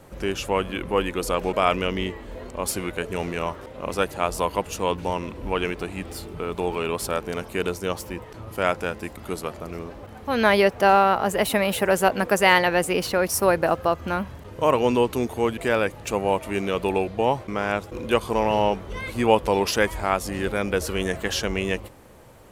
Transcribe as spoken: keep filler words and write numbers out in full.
És vagy, vagy igazából bármi, ami a szívüket nyomja az egyházzal kapcsolatban, vagy amit a hit dolgairól szeretnének kérdezni, azt itt feltehetik közvetlenül. Honnan jött a, az eseménysorozatnak az elnevezése, hogy Szólj be a papnak? Arra gondoltunk, hogy kell egy csavart vinni a dologba, mert gyakran a hivatalos egyházi rendezvények, események